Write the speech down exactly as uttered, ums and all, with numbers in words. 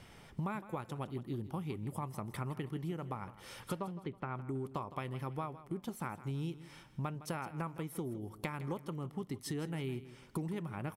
มากกว่าจังหวัดอื่นๆเพราะเห็นความสำคัญว่าเป็นพื้นที่ระบาดก็ต้องติดตามดูต่อไปนะครับว่ายุทธศาสตร์นี้มันจะนำไปสู่การลดจำนวนผู้ติดเชื้อในกรุงเทพมหาน